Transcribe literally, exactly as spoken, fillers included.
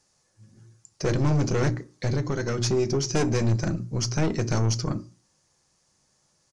Termometroek errekorrak hautsi dituzte denetan, uztai eta abuztuan.